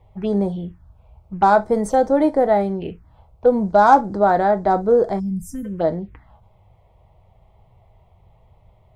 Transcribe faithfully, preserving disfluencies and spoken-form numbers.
भी नहीं। बाप हिंसा थोड़ी कराएंगे, तुम बाप द्वारा डबल अहिंसक बन